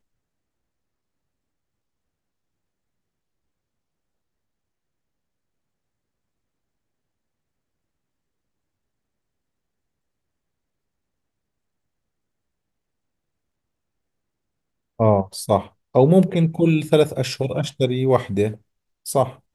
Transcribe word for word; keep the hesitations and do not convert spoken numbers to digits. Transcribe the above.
اه صح، او ممكن كل ثلاث اشهر اشتري وحدة. صح.